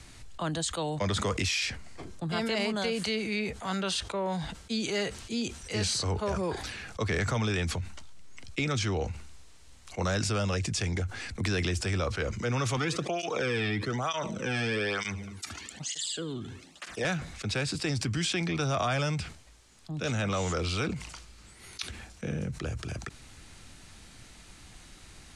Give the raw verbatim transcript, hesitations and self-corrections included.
underscore. Underscore ish. Hun har fem hundrede. M A D D Y underscore I S H H. Okay, jeg kommer lidt info. enogtyve år. Hun har altid været en rigtig tænker. Nu gider jeg ikke læse det hele op her. Men hun er fra Vesterbro øh, i København. Øh, sød. Ja, fantastisk. Det er hendes debutsingle, der hedder Island. Okay. Den handler om at være sig selv. Øh, bla bla bla.